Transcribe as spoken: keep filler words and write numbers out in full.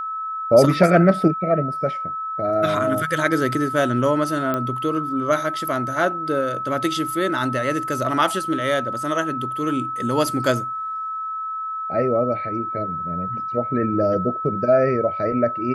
فهو صح صح. بيشغل نفسه ويشغل المستشفى. ف صح انا فاكر حاجه زي كده فعلا، اللي هو مثلا انا الدكتور اللي رايح اكشف عند حد، آه، طب هتكشف فين؟ عند عياده كذا، انا ما اعرفش اسم العياده بس انا رايح للدكتور اللي هو اسمه كذا. ايوه ده حقيقي فعلا. يعني انت تروح للدكتور ده يروح قايل لك ايه،